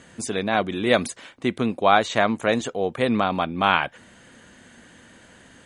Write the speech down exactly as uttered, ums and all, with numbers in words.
เซเลนาวิลเลียมส์ที่เพิ่งคว้าแชมป์ French Open มาหมาดๆ